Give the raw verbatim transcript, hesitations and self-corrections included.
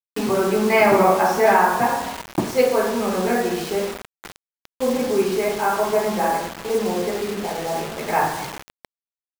di un euro a serata, se qualcuno lo gradisce, contribuisce a organizzare le molte attività della rete. Grazie.